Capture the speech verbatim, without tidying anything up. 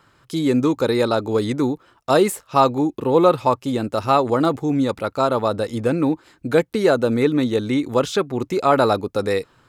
ಹಾಕಿ ಎಂದೂ ಕರೆಯಲಾಗುವ ಇದು, ಐಸ್ ಹಾಗೂ ರೋಲರ್ ಹಾಕಿಯಂತಹ ಒಣಭೂಮಿಯ ಪ್ರಕಾರವಾದ ಇದನ್ನು ಗಟ್ಟಿಯಾದ ಮೇಲ್ಮೈಯಲ್ಲಿ ವರ್ಷಪೂರ್ತಿ ಆಡಲಾಗುತ್ತದೆ.